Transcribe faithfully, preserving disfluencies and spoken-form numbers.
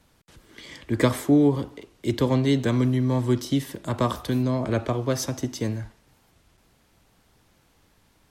Le carrefour est orné d'un monument votif appartenant à la paroisse Saint-Étienne.